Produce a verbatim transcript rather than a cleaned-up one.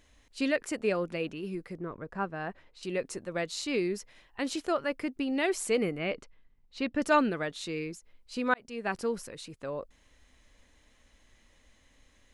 She looked at the old lady who could not recover, she looked at the red shoes, and she thought there could be no sin in it. She had put on the red shoes. She might do that also, she thought.